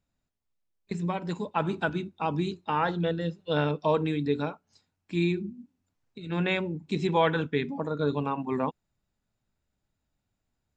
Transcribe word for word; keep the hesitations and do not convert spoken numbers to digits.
इस बार देखो, अभी अभी अभी आज मैंने अ, और न्यूज देखा कि इन्होंने किसी बॉर्डर पे, बॉर्डर का देखो नाम बोल रहा हूँ।